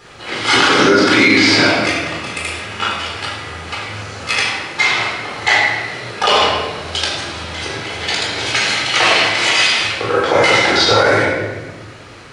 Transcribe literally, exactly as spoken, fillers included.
This piece. Put our plans to the side.